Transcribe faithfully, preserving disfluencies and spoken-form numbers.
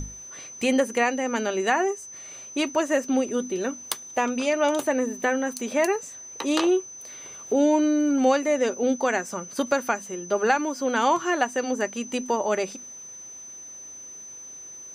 tiendas grandes de manualidades. Y pues es muy útil, ¿no? También vamos a necesitar unas tijeras y un molde de un corazón. Súper fácil. Doblamos una hoja, la hacemos aquí tipo orejita.